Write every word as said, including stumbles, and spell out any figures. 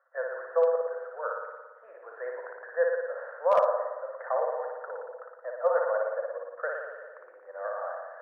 As a result of this work, he was able to exhibit a flood of California gold and other money that looked precious indeed in our eyes.